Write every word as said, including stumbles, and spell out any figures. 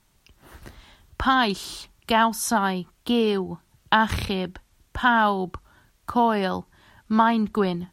Paill, gawsau, giw, achub, pawb, coel, maen gwyn.